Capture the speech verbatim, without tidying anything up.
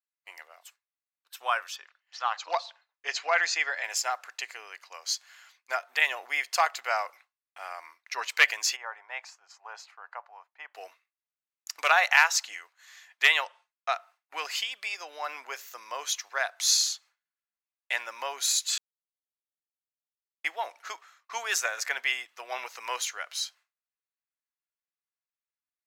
about? It's wide receiver. It's not close. It's, wa- it's wide receiver, and it's not particularly close. Now, Daniel, we've talked about um, George Pickens. He already makes this list for a couple of people. But I ask you, Daniel, uh, will he be the one with the most reps and the most... He won't. Who Who is that? It's going to be the one with the most reps.